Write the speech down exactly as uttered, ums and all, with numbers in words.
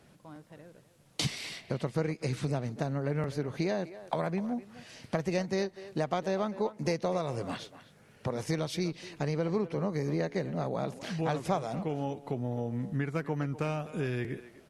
con el cerebro. Doctor Ferri, es fundamental, ¿no? La neurocirugía es ahora mismo prácticamente la pata de banco de todas las demás, por decirlo así a nivel bruto, ¿no? Que diría aquel, ¿no? Agua alzada, ¿no? Como, como Mirta comenta, eh,